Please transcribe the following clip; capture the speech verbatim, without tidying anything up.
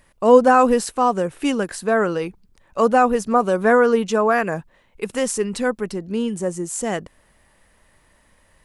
O thou his father, Felix, verily, O thou his mother, verily, Joanna, if this interpreted means as is said.